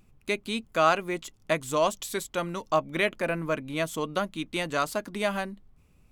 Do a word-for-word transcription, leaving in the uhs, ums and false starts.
ਕਿ ਕੀ ਕਾਰ ਵਿੱਚ exhaust system ਨੂੰ ਅਪਗ੍ਰੇਡ ਕਰਨ ਵਰਗੀਆਂ ਸੋਧਾਂ ਕੀਤੀਆਂ ਜਾ ਸਕਦੀਆਂ ਹਨ।